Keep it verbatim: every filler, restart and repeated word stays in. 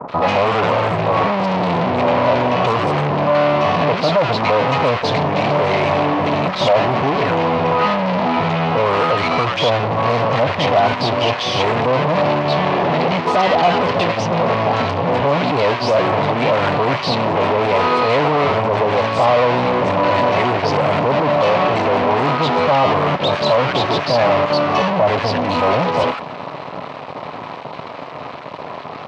Instead of the person the point is that we are embracing the way of prayer and the way of following and is unbiblical in the words of Proverbs as harsh as it sounds, that is an evil impulse.